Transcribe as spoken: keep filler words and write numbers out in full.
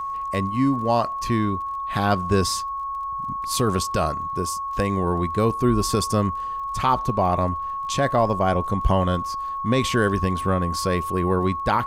and you want to have this service done, this thing where we go through the system top to bottom, check all the vital components, make sure everything's running safely, where we document